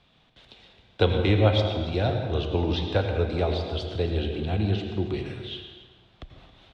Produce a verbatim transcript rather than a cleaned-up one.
També va estudiar les velocitats radials d'estrelles binàries properes.